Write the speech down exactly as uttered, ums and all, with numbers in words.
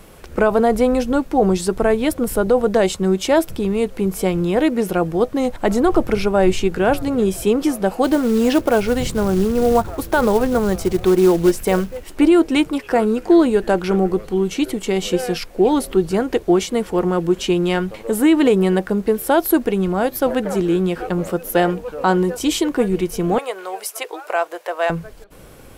Право на денежную помощь за проезд на садово-дачные участки имеют пенсионеры, безработные, одиноко проживающие граждане и семьи с доходом ниже прожиточного минимума, установленного на территории области. В период летних каникул ее также могут получить учащиеся школы, студенты очной формы обучения. Заявления на компенсацию принимаются в отделениях эм эф цэ. Анна Тищенко, Юрий Тимонин, новости Улправда ТВ.